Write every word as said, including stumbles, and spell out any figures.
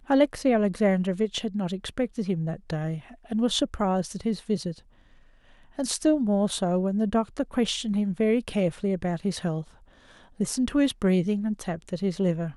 Alexey Alexandrovitch had not expected him that day, and was surprised at his visit, and still more so when the doctor questioned him very carefully about his health, listened to his breathing and tapped at his liver.